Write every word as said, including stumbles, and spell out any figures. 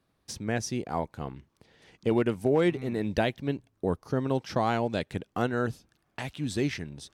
messy outcome. It would avoid mm. an indictment or criminal trial that could unearth accusations